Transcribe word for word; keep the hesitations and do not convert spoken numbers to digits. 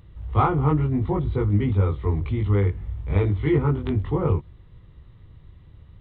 five hundred forty-seven meters from Kitwe and three hundred twelve